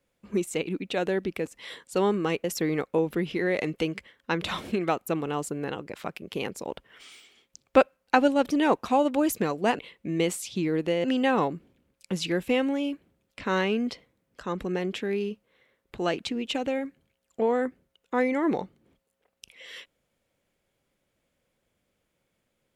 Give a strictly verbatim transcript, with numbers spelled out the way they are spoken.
we say to each other, because someone might or you know overhear it and think I'm talking about someone else, and then I'll get fucking canceled. But I would love to know. Call the voicemail. Let me mishear this. Let me know. Is your family kind, complimentary, polite to each other, or are you normal?